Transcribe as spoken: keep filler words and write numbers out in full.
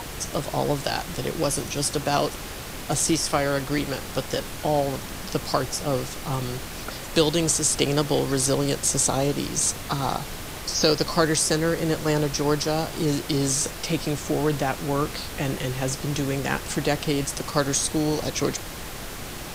of all of that, that it wasn't just about a ceasefire agreement, but that all the parts of um, building sustainable, resilient societies. Uh, so the Carter Center in Atlanta, Georgia is, is taking forward that work and, and has been doing that for decades. The Carter School at George